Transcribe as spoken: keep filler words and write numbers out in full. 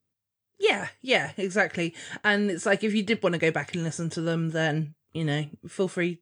Yeah, yeah, exactly. And it's like, if you did want to go back and listen to them, then, you know, feel free